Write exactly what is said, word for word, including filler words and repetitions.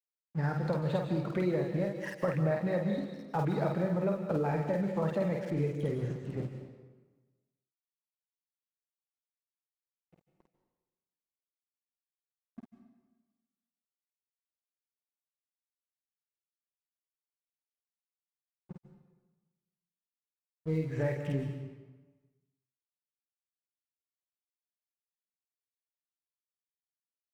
यहाँ पे तो हमेशा पीक पे ही रहती है, बट मैंने अभी अभी अपने मतलब लाइफ टाइम में फर्स्ट टाइम एक्सपीरियंस किया ये सब चीज़ें। एग्जैक्टली।